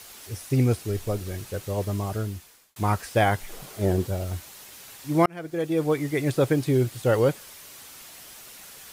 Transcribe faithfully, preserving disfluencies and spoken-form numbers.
it seamlessly plugs in. That's all the modern Mach stack. And uh, you want to have a good idea of what you're getting yourself into to start with.